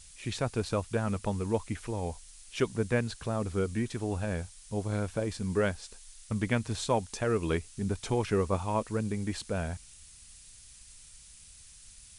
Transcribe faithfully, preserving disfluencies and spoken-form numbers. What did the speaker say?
She sat herself down upon the rocky floor, shook the dense cloud of her beautiful hair over her face and breast, and began to sob terribly in the torture of a heart-rending despair.